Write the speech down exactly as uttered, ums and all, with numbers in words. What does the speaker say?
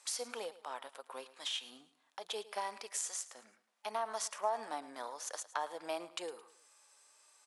simply a part of a great machine, a gigantic system, and I must run my mills as other men do.